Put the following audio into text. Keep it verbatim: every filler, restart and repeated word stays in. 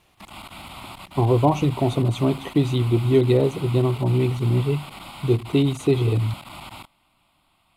En revanche, une consommation exclusive de biogaz est bien entendu exonérée de T I C G N.